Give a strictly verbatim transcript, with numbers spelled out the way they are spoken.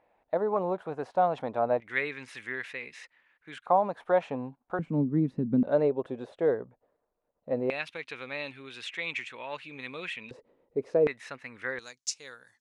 Everyone looked with astonishment on that grave and severe face, whose calm expression personal griefs had been unable to disturb, and the aspect of a man who was a stranger to all human emotions excited something very like terror.